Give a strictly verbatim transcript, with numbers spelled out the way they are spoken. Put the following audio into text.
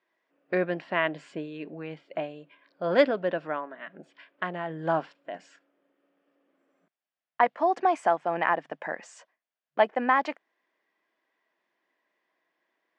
urban fantasy with a little bit of romance, and I loved this. I pulled my cell phone out of the purse. Like the magic